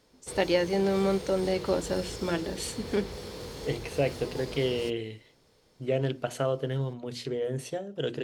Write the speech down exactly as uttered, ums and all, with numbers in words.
Estaría haciendo un montón de cosas malas. Exacto, creo que ya en el pasado tenemos mucha evidencia, pero creo